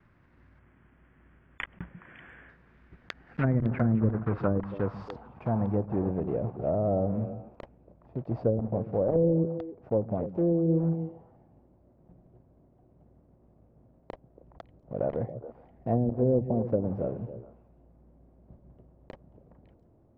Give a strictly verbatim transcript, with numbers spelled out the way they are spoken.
I'm not going to try and get it precise, just trying to get through the video. Um, fifty-seven point four eight, four point three, whatever, and zero point seven seven.